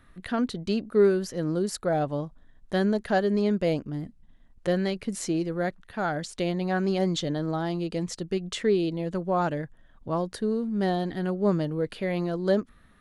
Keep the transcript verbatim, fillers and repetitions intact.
come to deep grooves in loose gravel, then the cut in the embankment. Then they could see the wrecked car standing on the engine and lying against a big tree near the water, while two men and a woman were carrying a limp